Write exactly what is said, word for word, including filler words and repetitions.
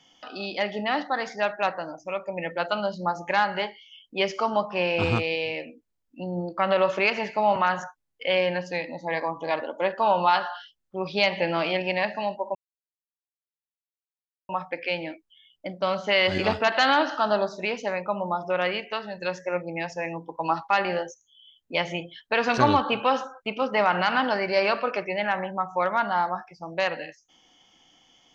Y el guineo es parecido al plátano, solo que mira, el plátano es más grande y es como Ajá. que mm, cuando lo fríes es como más, eh, no sé, no sabría cómo explicártelo, pero es como más crujiente, ¿no? Y el guineo es como un poco más pequeño. Entonces, Ahí y los va. plátanos cuando los fríes se ven como más doraditos, mientras que los guineos se ven un poco más pálidos y así. Pero son Claro. como tipos, tipos de bananas, lo diría yo, porque tienen la misma forma, nada más que son verdes.